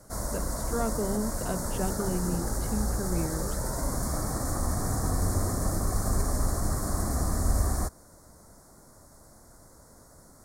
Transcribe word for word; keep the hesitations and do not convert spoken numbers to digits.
the struggles of juggling these two careers.